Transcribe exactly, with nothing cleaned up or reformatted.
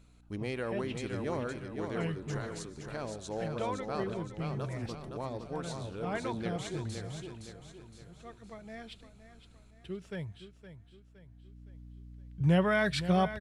We made our way to the yard, where there were the tracks of the cows all around about it, nothing but the wild horses that was in their sticks. Talk about nasty. Two things. Never ask cop.